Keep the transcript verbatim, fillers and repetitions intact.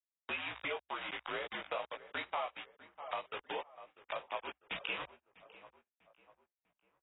please feel free to grab yourself a free copy of the book of public speaking.